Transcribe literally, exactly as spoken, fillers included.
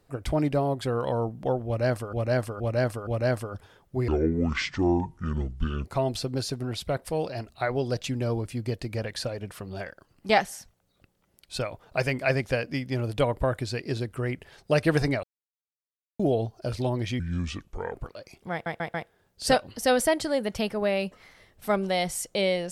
or twenty dogs or, or, or whatever, whatever, whatever, whatever. We always start in a bit calm, submissive, and respectful, and I will let you know if you get to get excited from there. Yes. So I think I think that you know the dog park is a is a great, like everything else, cool as long as you use it properly. Right, right, right, right. So so, so essentially the takeaway from this is